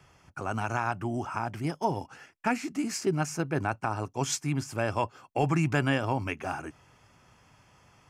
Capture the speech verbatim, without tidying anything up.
Klanarádu há dva ó. Každý si na sebe natáhl kostým svého oblíbeného Megáru.